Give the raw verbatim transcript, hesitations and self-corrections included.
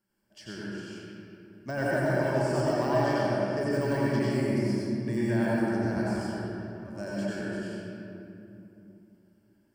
Church. Matter of fact, my oldest son Elijah, his middle name James, named after the pastor of that church.